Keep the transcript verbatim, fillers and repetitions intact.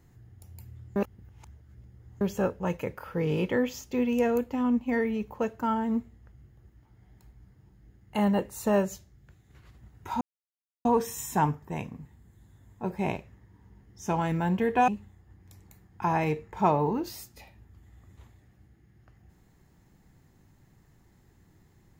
There's a like a creator studio down here you click on, and it says post something. Okay, so I'm under dog. I post.